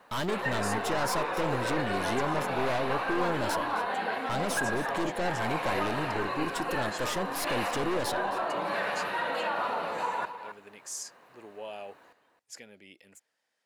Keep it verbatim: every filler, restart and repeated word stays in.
आनीक नामनेचें आसा तें म्हणजे म्युझियम ऑफ गोवा हो टुळर्ण आसा. हांगा सुबोध केरकार हांणी काडलेलीं भरपूर चित्रां तशेंच स्कल्पचरूय आसा. Over the next little while, it's going to be in